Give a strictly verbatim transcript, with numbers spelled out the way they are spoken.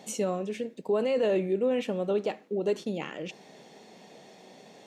行，就是国内的舆论什么都压捂得挺严实。